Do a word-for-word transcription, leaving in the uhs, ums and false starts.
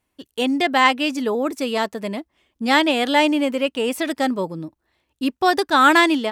എൻറെ baggage load ചെയ്യാത്തതിന് ഞാൻ എയർലൈനിനെതിരെ കേസെടുക്കാൻ പോകുന്നു. ഇപ്പൊ അത് കാണാനില്ല.